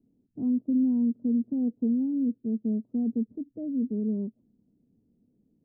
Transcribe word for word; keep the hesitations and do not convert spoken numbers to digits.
어 그냥 근처에 공원이 있어서 그래도 풋대기 보러